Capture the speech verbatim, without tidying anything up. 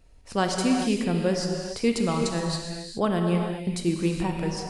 Slice two cucumbers, two tomatoes, one onion and two green peppers.